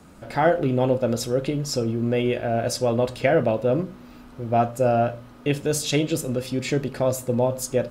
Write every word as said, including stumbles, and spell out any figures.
Currently none of them is working, so you may uh, as well not care about them. But uh, if this changes in the future because the mods get